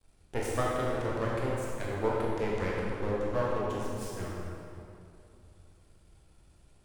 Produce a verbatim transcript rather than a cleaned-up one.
They slept under their blankets and awoke at daybreak where a pearl just as snow.